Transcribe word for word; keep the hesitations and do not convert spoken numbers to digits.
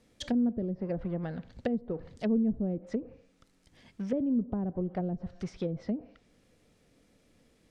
Κάνει ένα τελεσίγραφο για μένα. Πες του, εγώ νιώθω έτσι, δεν είμαι πάρα πολύ καλά σε αυτή τη σχέση,